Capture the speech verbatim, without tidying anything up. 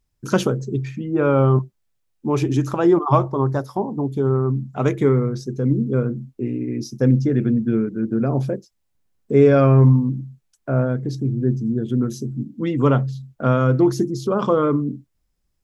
C'est très chouette. Et puis, euh, bon, j'ai j'ai travaillé au Maroc pendant quatre ans, donc euh, avec euh, cet ami, euh, et cette amitié, elle est venue de, de, de là, en fait. Et euh, euh, qu'est-ce que je voulais dire? Je ne le sais plus. Oui, voilà. Euh, donc, cette histoire, euh,